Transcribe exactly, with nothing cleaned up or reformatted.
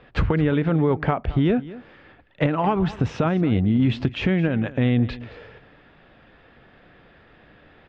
twenty eleven World Cup here, and I was the same, Ian. You used to tune in and